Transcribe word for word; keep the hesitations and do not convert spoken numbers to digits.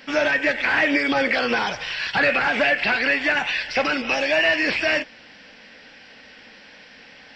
तुझं राज्य काय निर्माण करणार? अरे बाळासाहेब ठाकरेच्या समान बरगड्या दिसतात.